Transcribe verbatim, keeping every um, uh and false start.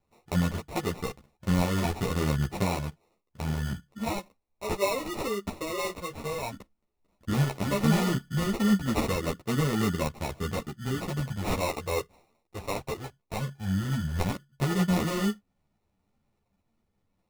I'm like, I got that. You know, I gotta put her on your car. Um, no, I got it. I like her car. You know, I'm not gonna, there's something to be shouted. They're gonna live it on top there, but there's something to be shouted about the fact that this aren't really not good about her.